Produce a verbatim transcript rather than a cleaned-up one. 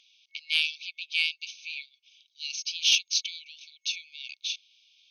and now he began to fear lest he should startle her too much.